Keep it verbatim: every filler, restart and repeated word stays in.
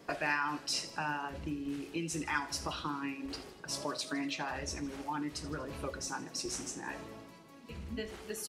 about uh, the ins and outs behind a sports franchise, and we wanted to really focus on F C Cincinnati. The, the